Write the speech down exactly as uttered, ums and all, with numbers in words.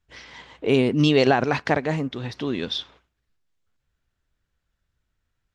eh, nivelar las cargas en tus estudios.